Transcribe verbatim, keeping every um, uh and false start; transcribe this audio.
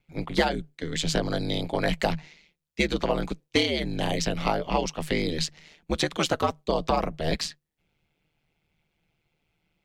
niin kuin jäykkyys ja semmoinen niin kuin ehkä tietyllä tavalla niin kuin teennäisen hauska fiilis. Mutta sitten kun sitä katsoo tarpeeksi,